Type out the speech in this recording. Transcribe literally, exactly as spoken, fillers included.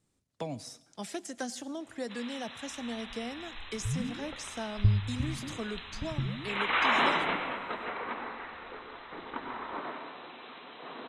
pense. En fait, c'est un surnom que lui a donné la presse américaine, et c'est vrai que ça illustre le poids et le pouvoir